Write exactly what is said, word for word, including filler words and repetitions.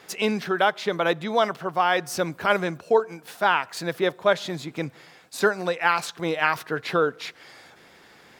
introduction, but I do want to provide some kind of important facts. And if you have questions, you can certainly ask me after church.